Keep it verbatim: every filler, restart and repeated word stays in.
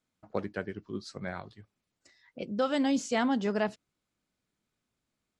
qualità di riproduzione audio. E dove noi siamo geograficamente?